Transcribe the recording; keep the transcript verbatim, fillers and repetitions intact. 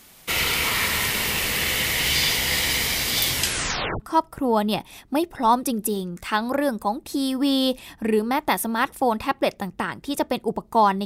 ครอบครัวเนี่ยไม่พร้อมจริงๆทั้งเรื่องของทีวีหรือแม้แต่สมาร์ทโฟนแท็บเล็ตต่างๆที่จะเป็นอุปกรณ์ใน